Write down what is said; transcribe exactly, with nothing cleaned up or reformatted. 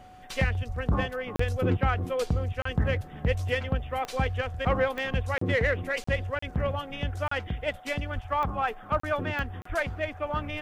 Cash and Prince Henry's in with a shot, so is Moonshine six. It's Genuine Strawfly, Justin. A Real Man is right there. Here's Trey Stace running through along the inside. It's Genuine Strawfly, A Real Man. Trey Stace along the